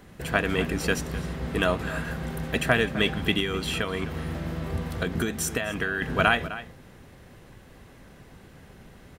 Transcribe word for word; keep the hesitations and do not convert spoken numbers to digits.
I try to make is just, you know, I try to make videos showing a good standard, what I, what I